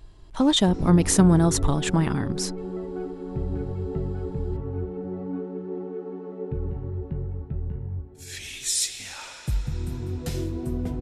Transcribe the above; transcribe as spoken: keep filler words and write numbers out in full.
Polish up or make someone else polish my arms.